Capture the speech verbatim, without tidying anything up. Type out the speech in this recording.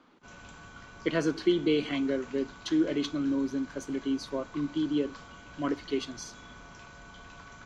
It has a three-bay hangar with two additional nose-in facilities for interior modifications.